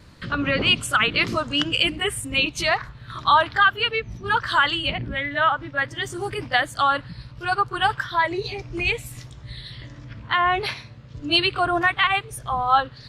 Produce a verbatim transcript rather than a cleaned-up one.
I'm really excited for being in this nature. और काफ़ी अभी पूरा खाली है. वेल well, अभी बज रहे सुबह के दस और पूरा का पूरा खाली है place. And may be corona times और